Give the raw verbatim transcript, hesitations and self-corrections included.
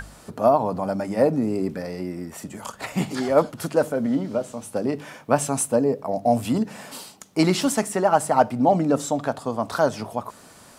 Je pars dans la Mayenne et ben, c'est dur. Et hop, toute la famille va s'installer va s'installer en, en ville. Et les choses s'accélèrent assez rapidement. En mille neuf cent quatre-vingt-treize, je crois